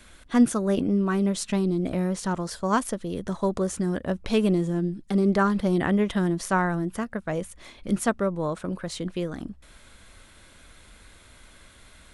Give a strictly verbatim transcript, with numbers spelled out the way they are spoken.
hence a latent minor strain in Aristotle's philosophy, the hopeless note of paganism, and in Dante an undertone of sorrow and sacrifice inseparable from Christian feeling.